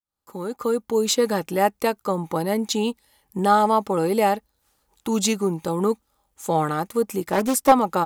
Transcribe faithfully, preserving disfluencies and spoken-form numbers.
खंय खंय पयशे घातल्यात त्या कंपन्यांचीं नांवां पळयल्यार तुजी गुंतवणूक फोंडांत वतली काय दिसता म्हाका.